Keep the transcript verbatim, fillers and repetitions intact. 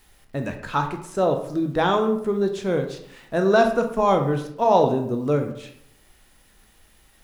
And the cock itself flew down from the church and left the farmers all in the lurch.